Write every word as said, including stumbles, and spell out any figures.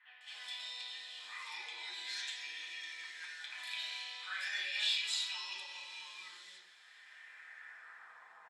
Precious Lord,